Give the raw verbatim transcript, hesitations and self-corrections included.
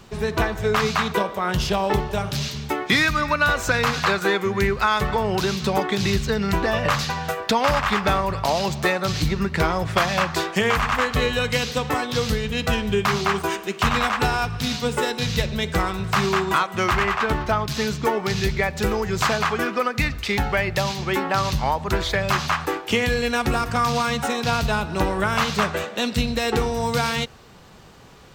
It's the time for we get up and shout. Hear me when I say, as everywhere I go, them talking this and that, talking about Allstate and even cow fat. Every day you get up and you read it in the news. The killing of black people said it get me confused. At the rate of how things going, you got to know yourself, or you're gonna get kicked right down, right down off of the shelf. Killing of black and white, say that that no right. Them think they do right.